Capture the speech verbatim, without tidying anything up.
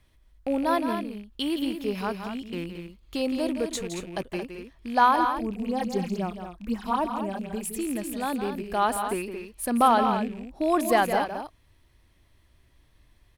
ਉਨ੍ਹਾਂ ਨੇ ਇਹ ਵੀ ਕਿਹਾ ਕਿ ਇਹ ਕੇਂਦਰ ਬਛੌਰ ਅਤੇ ਲਾਲ ਪੂਰਨੀਆ ਜਿਹੀਆਂ ਬਿਹਾਰ ਦੀਆਂ ਦੇਸੀ ਨਸਲਾਂ ਦੇ ਵਿਕਾਸ ਤੇ ਸੰਭਾਲ ਨੂੰ ਹੋਰ ਜ਼ਿਆਦਾ